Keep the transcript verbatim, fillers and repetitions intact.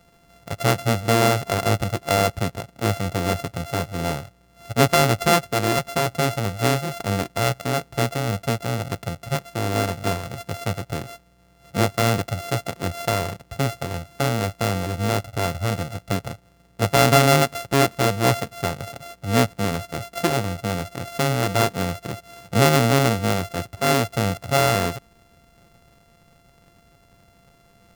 Apart doors are open to all people wishing to worship and serve the Lord. Listen to talk study, Salvation of Jesus, and the accurate preaching and teaching of the contextual Word of God is the centerpiece. You'll find a consistently solid, peaceful, and friendly family of multiplied hundreds of people. You'll find dynamic spirit-filled worship services, youth ministries, children's ministries, senior adult ministries, men and women's ministries, praise teams, choirs.